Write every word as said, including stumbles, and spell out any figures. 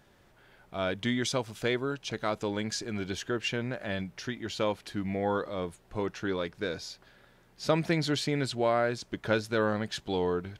Uh, do yourself a favor, check out the links in the description, and treat yourself to more of poetry like this. Some things are seen as wise because they're unexplored.